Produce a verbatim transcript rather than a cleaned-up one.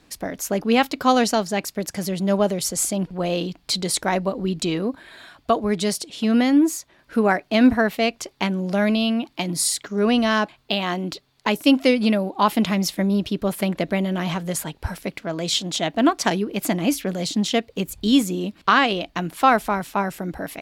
experts. Like, we have to call ourselves experts because there's no other succinct way to describe what we do. But we're just humans who are imperfect and learning and screwing up. And I think that, you know, oftentimes for me, people think that Brandon and I have this like perfect relationship. And I'll tell you, it's a nice relationship. It's easy. I am far, far, far from perfect.